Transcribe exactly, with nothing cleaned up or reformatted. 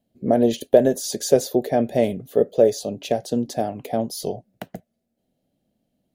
managed Bennett's successful campaign for a place on Chatham Town Council.